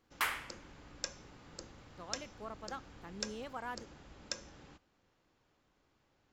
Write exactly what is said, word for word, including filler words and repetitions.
Toilet போறப்பதான் தண்ணியே வராது.